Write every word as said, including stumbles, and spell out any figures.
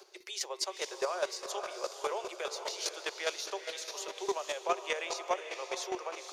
piisavalt sagedad ja ajaliselt sobivad, kui rongi peal saaks istuda peal stokis, kus on turvaline pargi ja reisi parkima või suur valik